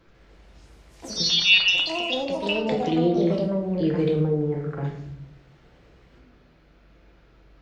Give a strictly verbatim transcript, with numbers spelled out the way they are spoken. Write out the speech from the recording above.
Вступление Игоря Маменко.